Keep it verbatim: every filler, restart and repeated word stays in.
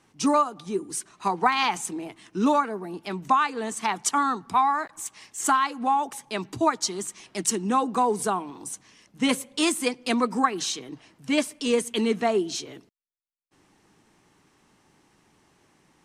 Drug use, harassment, loitering, and violence have turned parks, sidewalks, and porches into no-go zones. This isn't immigration. This is an invasion.